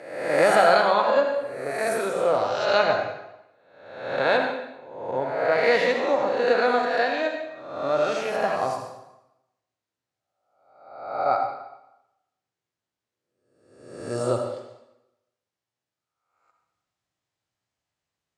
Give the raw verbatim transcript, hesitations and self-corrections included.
اسأل علامة واحدة اسأل السرعة رغم تمام وبعد كده شده وحطيت الرمة التانية مرضوش يفتح أصلا بالظبط